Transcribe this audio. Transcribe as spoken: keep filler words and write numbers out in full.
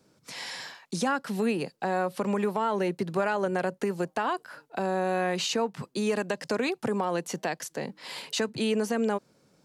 Як ви е, формулювали і підбирали наративи так, е, щоб і редактори приймали ці тексти, щоб і іноземна